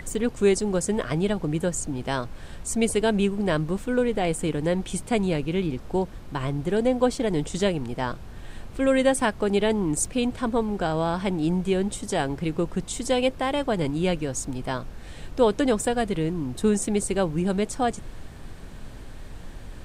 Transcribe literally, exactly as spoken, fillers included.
스를 구해준 것은 아니라고 믿었습니다. 스미스가 미국 남부 플로리다에서 일어난 비슷한 이야기를 읽고 만들어낸 것이라는 주장입니다. 플로리다 사건이란 스페인 탐험가와 한 인디언 추장 그리고 그 추장의 딸에 관한 이야기였습니다. 또 어떤 역사가들은 존 스미스가 위험에 처하지